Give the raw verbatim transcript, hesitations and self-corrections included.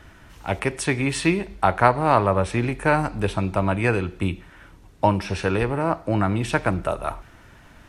Aquest seguici acaba a la Basílica de Santa Maria del Pi, on se celebra una missa cantada.